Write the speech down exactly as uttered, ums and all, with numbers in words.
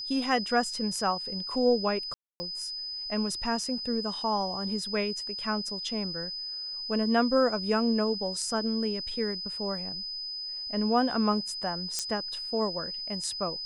He had dressed himself in cool white clothes, and was passing through the hall on his way to the council chamber, when a number of young nobles suddenly appeared before him, and one amongst them stepped forward and spoke.